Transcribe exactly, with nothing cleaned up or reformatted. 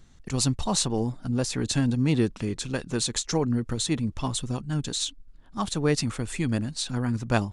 It was impossible, unless he returned immediately, to let this extraordinary proceeding pass without notice. After waiting for a few minutes, I rang the bell.